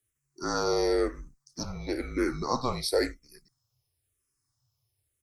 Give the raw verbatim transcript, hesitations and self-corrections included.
آه، اللي اللي قدر يساعدني يعني.